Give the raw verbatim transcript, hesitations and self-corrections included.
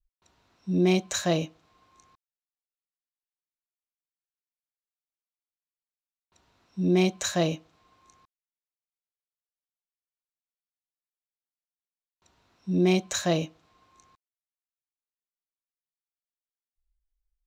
mettrait, mettrait, mettrait.